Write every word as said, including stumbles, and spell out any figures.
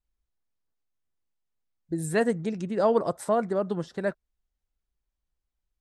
بالذات الجيل الجديد او الاطفال، دي برضو مشكله.